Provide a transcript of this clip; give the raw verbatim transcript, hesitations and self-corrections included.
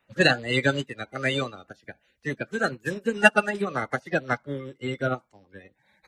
普段映画見て泣かないような私が、というか普段全然泣かないような私が泣く映画だったので、